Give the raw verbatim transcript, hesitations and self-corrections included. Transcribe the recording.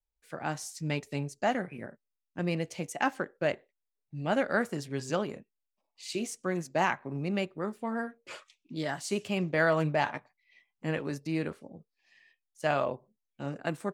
for us to make things better here. I mean, it takes effort, but Mother Earth is resilient. She springs back. When we make room for her, yeah, she came barreling back, and it was beautiful. So uh, unfortunately,